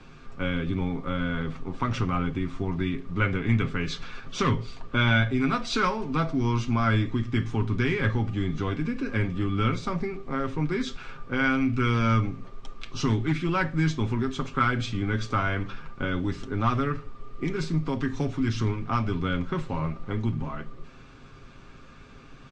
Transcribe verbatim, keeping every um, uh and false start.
Uh, you know, uh, functionality for the Blender interface. So, uh, in a nutshell, that was my quick tip for today. I hope you enjoyed it and you learned something uh, from this. And um, so, if you like this, don't forget to subscribe. See you next time uh, with another interesting topic, hopefully soon. Until then, have fun and goodbye.